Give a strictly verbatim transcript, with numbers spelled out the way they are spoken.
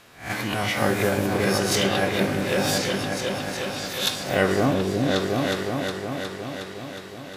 There we go. There we go. There we go. There we go. There we go.